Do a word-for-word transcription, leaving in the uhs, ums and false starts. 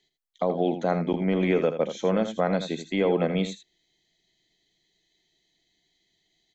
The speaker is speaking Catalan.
Al voltant d'un milió de persones van assistir a una missa.